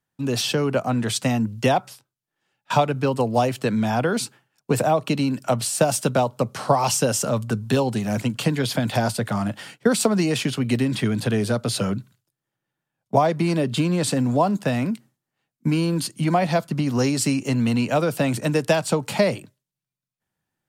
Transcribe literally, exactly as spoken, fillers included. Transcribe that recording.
this show to understand depth, how to build a life that matters without getting obsessed about the process of the building. I think Kendra's fantastic on it. Here are some of the issues we get into in today's episode. Why being a genius in one thing means you might have to be lazy in many other things, and that that's okay.